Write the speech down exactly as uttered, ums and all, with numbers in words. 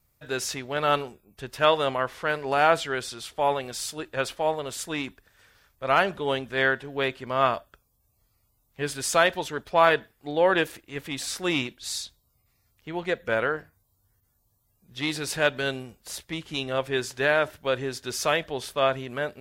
this, he went on to tell them, "Our friend Lazarus is falling asleep, has fallen asleep, but I'm going there to wake him up." His disciples replied, "Lord, if, if he sleeps, he will get better." Jesus had been speaking of his death, but his disciples thought he meant